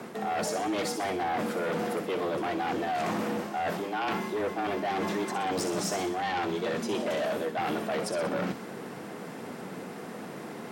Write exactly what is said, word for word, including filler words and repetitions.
Uh, so let me explain that for, for people that might not know. Uh, if you knock your opponent down three times in the same round, you get a T K O. They're done. The fight's over.